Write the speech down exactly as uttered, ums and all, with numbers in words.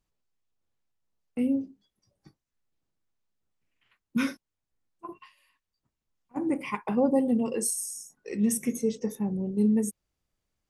ايوه. عندك حق، هو ده اللي ناقص ناس كتير تفهمه، ان المزيكا